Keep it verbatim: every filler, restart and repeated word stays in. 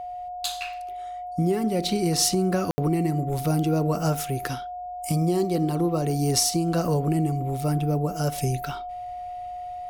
Nnyanja ki esinga obunene mu buvanjuba bwa Africa? Ennyanja Nalubale y'esinga obunene mu buvanjuba bwa Africa.